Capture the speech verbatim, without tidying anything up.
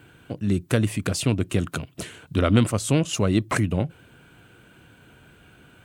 les qualifications de quelqu'un. De la même façon, soyez prudents.